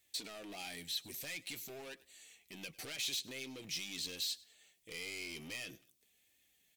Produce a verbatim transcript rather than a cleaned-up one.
in our lives. We thank you for it in the precious name of Jesus. Amen.